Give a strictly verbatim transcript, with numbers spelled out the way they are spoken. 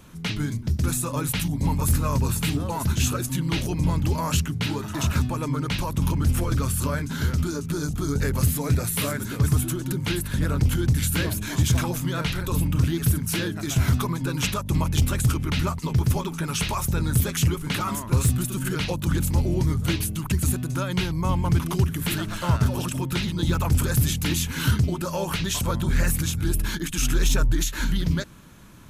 Bin besser als du, Mann, was laberst du? Ah, schreist dir nur rum, Mann, du Arschgeburt. Ich baller meine Part und komm mit Vollgas rein. B, b, b, ey, was soll das sein? Wenn du was töten willst, ja dann töt dich selbst. Ich kauf mir ein Penthouse und du lebst im Zelt. Ich komm in deine Stadt und mach dich Dreckskrippel platt, noch bevor du keiner Spaß deinen Sex schlürfen kannst. Was bist du für ein Otto, jetzt mal ohne Witz? Du klingst, als hätte deine Mama mit Kot gefickt. Ah, brauch ich Proteine, ja dann fress ich dich. Oder auch nicht, weil du hässlich bist. Ich durchlöcher dich wie ein Messer.